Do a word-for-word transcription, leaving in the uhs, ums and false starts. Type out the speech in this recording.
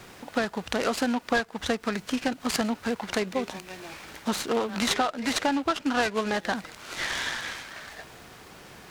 Nuk po e kuptoj, ose nuk po e kuptoj politikën, ose nuk po e kuptoj botën. Ose diçka diçka nuk është në rregull me ta.